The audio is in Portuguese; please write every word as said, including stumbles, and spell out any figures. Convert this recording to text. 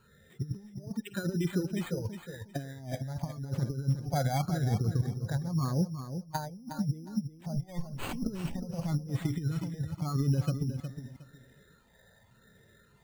Então, muito de casa de show fechou. É, vai falar dessa coisa de pagar, por exemplo, eu toquei no carnaval, ainda bem, fazia cinco anos que eu não tocava no Recife, exatamente por causa dessa política.